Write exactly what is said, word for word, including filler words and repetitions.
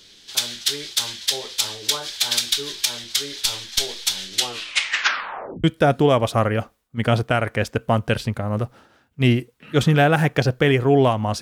and three and four and one and two and three and four and one. Nyt tämä tuleva sarja, mikä on se tärkeä sitten Panthersin kannalta, niin jos niillä ei lähdekään se peli rullaamaan